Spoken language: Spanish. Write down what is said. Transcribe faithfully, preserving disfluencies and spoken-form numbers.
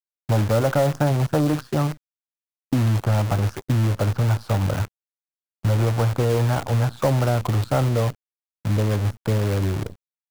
volteo la cabeza en esa dirección y que me aparece, y me aparece una sombra. No digo pues que una, una sombra cruzando de, de, de, del,